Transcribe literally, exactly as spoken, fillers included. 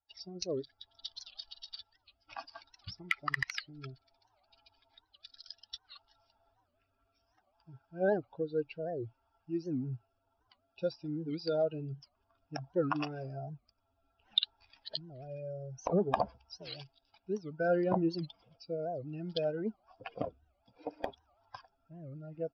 Sounds alright. Sometimes, you know. And of course, I try using testing those out, and it burned my uh, my uh, servo. So this is the battery I'm using. It's a N I M battery. And I got